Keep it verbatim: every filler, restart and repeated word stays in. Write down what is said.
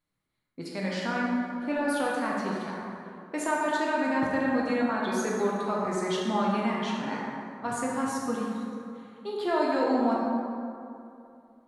ویتگنشتاین کلاس را تعطیل کرد. پسر را به دفتر مدیر مدرسه برد تا پزشک معاینه‌اش کند و سپس گریخت. اینکه آیا او